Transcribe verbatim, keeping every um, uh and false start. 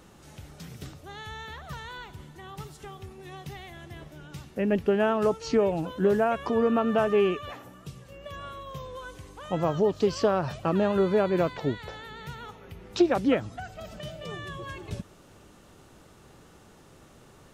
Et maintenant, l'option, le lac ou le Mandalay. On va voter ça à main levée avec la troupe. Qui va bien?